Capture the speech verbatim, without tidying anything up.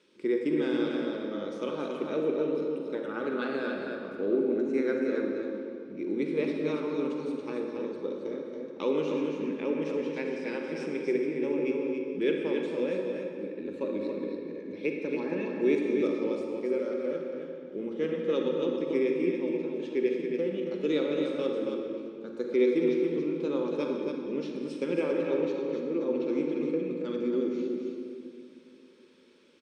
كرياتين ما ما الصراحة في الأول أول ما خدته كان عامل معايا مفعول ونتيجة جامدة أوي، ج وجه في الآخر كده أنا مش حاسس بحاجة خلاص بقى فاهم، أو مش مش أو مش مش حاسس يعني أنا باحس إن الكرياتين اللي هو إيه بيرفع مستواك ل لف لف لحتة معينة ويسكت بقى خلاص أنت كده بقى فاهم، والمشكلة إن أنت لو بطلت كرياتين أو ما خدتش كرياتين تاني هترجع تاني start تاني، فأنت الكرياتين مشكلته إن أنت لو هتاخده ومش هتستمر عليه أو مش هتكمله أو مش هتجيب منه تاني فما تجيبوش.